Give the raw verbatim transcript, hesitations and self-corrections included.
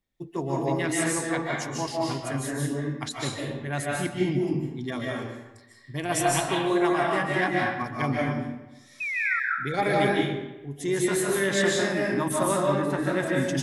Tutto con linear zero kakatxoko sortzen zuen azteko. Beraz, bi puntu hilabea. Beraz, anako goera batean ja, bakana. Bigarrenik, utzi ezazue esaten gauza bat guretzat ere